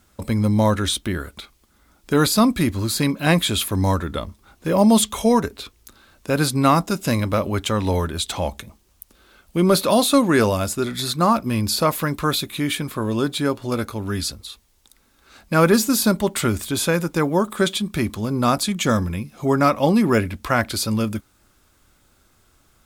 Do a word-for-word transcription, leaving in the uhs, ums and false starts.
developing the martyr spirit. There are some people who seem anxious for martyrdom. They almost court it. That is not the thing about which our Lord is talking. We must also realize that it does not mean suffering persecution for religio-political reasons. Now, it is the simple truth to say that there were Christian people in Nazi Germany who were not only ready to practice and live the